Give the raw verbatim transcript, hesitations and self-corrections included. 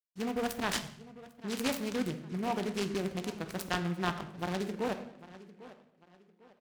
Ему было страшно. Неизвестные люди, много людей в белых накидках со странным знаком, ворвались в город.